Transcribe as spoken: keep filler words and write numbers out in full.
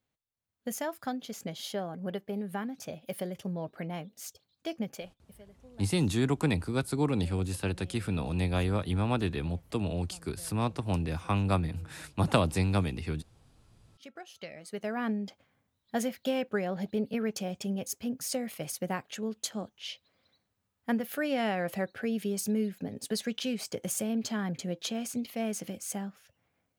The self-consciousness shown would have been vanity if a little more pronounced, dignity if a little less. にせんじゅうろくねんくがつ頃に表示された寄付のお願いは今までで最も大きく、スマートフォンで半画面または全画面で表示。She brushed hers with her hand, as if Gabriel had been irritating its pink surface with actual touch, and the free air of her previous movements was reduced at the same time to a chastened phase of itself.